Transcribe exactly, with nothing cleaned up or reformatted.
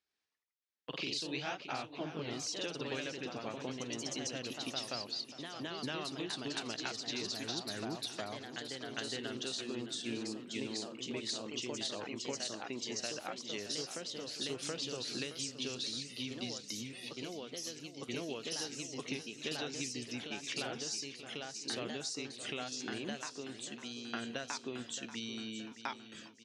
Okay, so we have our components, just the boilerplate of our components inside of each files. Now, now I'm going to go to my app.js root, my root file, and then I'm, and then I'm just going to, you know, make some changes or import some things inside the app.js. So first off, so first off, let's just give this div. You know what? You know what? Okay, let's just give this div a class. So I'll just say class name, and that's going to be and that's going to be app.